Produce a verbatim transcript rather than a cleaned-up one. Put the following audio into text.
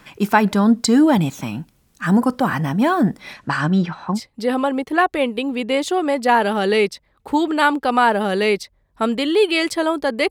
If I don't do anything, 아무것도 안 하면 마음이 영 जे हमर Mithila painting विदेशो में जा रहल अछि, खूब नाम कमा रहल अछि। हम दिल्ली गेल छलहुँ तऽ